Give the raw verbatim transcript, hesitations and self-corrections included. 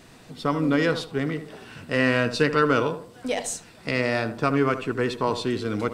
Some, no, yes, Jamie. And Saint Clair Middle. Yes. And tell me about your baseball season and what